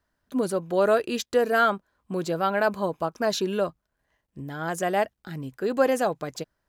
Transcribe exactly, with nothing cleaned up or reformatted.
म्हजो बरो इश्ट राम म्हजेवांगडा भोंवपाक नाशिल्लो, नाजाल्यार आनीकय बरें जावपाचें.